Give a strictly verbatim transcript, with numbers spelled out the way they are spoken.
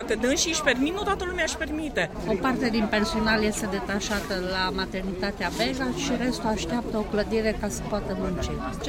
Dând și își permit, nu toată lumea își permite. O parte din personal este detașată la maternitatea Vega și restul așteaptă o clădire ca să poată munci.